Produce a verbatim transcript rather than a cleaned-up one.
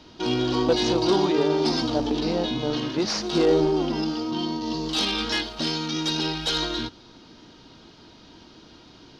Поцелуя на бледном виске.